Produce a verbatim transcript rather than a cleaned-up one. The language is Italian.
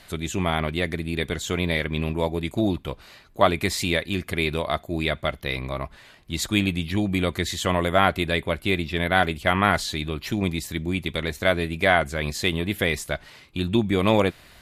disumano di aggredire persone inermi in un luogo di culto, quale che sia il credo a cui appartengono. Gli squilli di giubilo che si sono levati dai quartieri generali di Hamas, i dolciumi distribuiti per le strade di Gaza in segno di festa, il dubbio onore